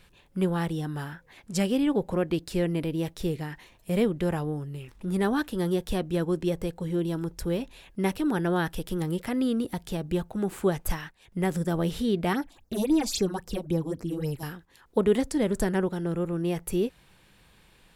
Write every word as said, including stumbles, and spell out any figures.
nĩ waria ma, njagĩrĩirwo gũkorwo ndĩkĩonereria kĩega, rĩu ndora wone. Nyina wa Kĩng'ang'i akĩambia gũthiĩ atekũhiũria mũtwe, nake mwana wake Kĩng'ang'i kanini akĩambia kũmũbuata, na thutha wa ihinda erĩ acio makĩambia gũthiĩ wega. Ũndũ ũrĩa tũreruta na rũgano rũrũ nĩ atĩ